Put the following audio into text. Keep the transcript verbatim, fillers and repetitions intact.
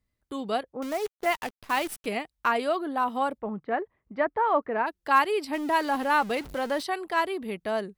अक्टूबर उन्नैस सए अट्ठाइस केँ आयोग लाहौर पहुँचल जतय ओकरा कारी झण्डा लहराबैत प्रदर्शनकारी भेटल।